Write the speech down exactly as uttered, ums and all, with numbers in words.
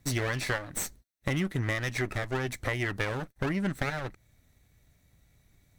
is your insurance, and you can manage your coverage, pay your bill, or even file